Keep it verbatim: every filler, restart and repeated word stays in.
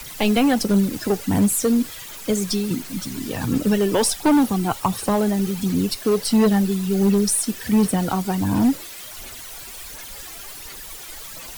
Ik denk dat er een groep mensen is die, die um, willen loskomen van de afvallen en die dieetcultuur en die yo-yo-cyclus en af en aan.